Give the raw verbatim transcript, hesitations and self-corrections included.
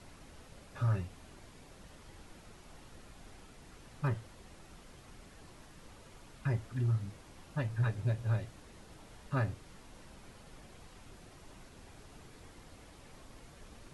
はい。はい。はい。あります。はい。はい。はい。はい。はい。